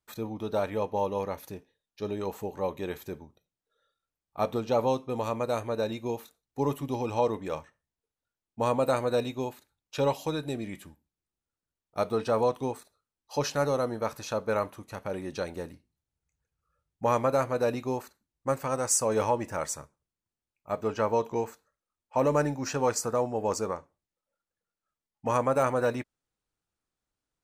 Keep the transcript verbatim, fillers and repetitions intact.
رفته بود و دریا بالا رفته جلوی افق را گرفته بود. عبدالجواد به محمد احمد علی گفت برو تو دهل‌ها رو بیار. محمد احمد علی گفت چرا خودت نمیری تو؟ عبدالجواد گفت خوش ندارم این وقت شب برم تو کپره جنگلی. محمد احمد علی گفت من فقط از سایه ها میترسم. عبدالجواد گفت حالا من این گوشه وایستادم و مواظبم. محمد احمد علی